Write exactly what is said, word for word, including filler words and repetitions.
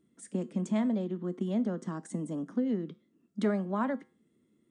get contaminated with the endotoxins include during water